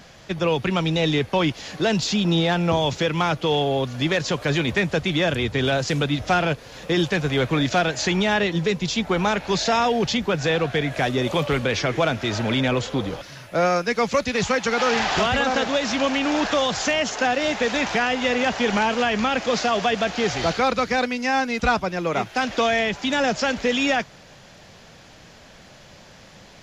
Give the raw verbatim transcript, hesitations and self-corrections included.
Prima Minelli e poi Lancini hanno fermato diverse occasioni, tentativi a rete. Il, sembra di far, il tentativo è quello di far segnare il venticinque Marco Sau. Cinque a zero per il Cagliari contro il Brescia al quarantesimo. Linea allo studio. Uh, nei confronti dei suoi giocatori. quarantaduesimo minuto, sesta rete del Cagliari, a firmarla è Marco Sau. Vai Barchesi. D'accordo Carmignani. Trapani allora. Intanto è finale a Sant'Elia.